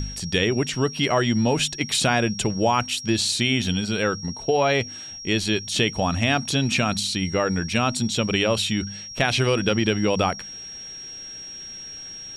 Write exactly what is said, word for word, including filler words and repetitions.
today. Which rookie are you most excited to watch this season? Is it Eric McCoy? Is it Saquon Hampton, Chauncey Gardner-Johnson, somebody else? You cast your vote at W W L dot com.